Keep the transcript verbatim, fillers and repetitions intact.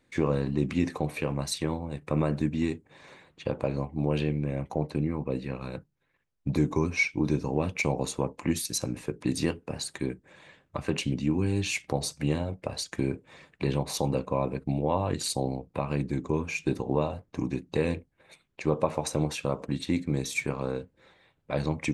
sur euh, les biais de confirmation et pas mal de biais. Tu vois, par exemple, moi, j'aime un contenu, on va dire, euh, de gauche ou de droite, j'en reçois plus et ça me fait plaisir parce que, en fait, je me dis, ouais, je pense bien parce que les gens sont d'accord avec moi, ils sont pareils de gauche, de droite ou de tel. Tu vois, pas forcément sur la politique, mais sur, euh, par exemple, tu